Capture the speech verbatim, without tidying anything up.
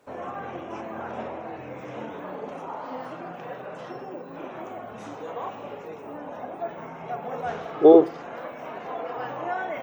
Uf,